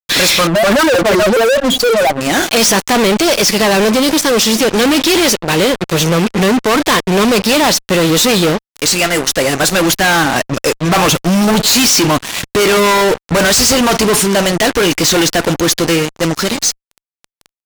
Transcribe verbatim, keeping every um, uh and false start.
responder. Bueno, pues yo lo veo usted de la mía. Exactamente, es que cada uno tiene que estar en su sitio. ¿No me quieres? Vale, pues no, no importa, no me quieras, pero yo soy yo. Eso ya me gusta y además me gusta, vamos, muchísimo. Pero, bueno, ¿ese es el motivo fundamental por el que solo está compuesto de, de mujeres?